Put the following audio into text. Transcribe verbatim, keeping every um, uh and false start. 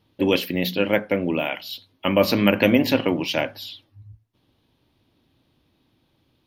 Dues finestres rectangulars, amb els emmarcaments arrebossats.